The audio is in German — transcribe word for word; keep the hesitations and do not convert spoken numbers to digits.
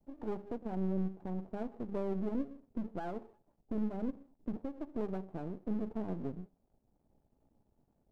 Großbritannien, Frankreich, Belgien, die Schweiz, Finnland, die Tschechoslowakei und Italien.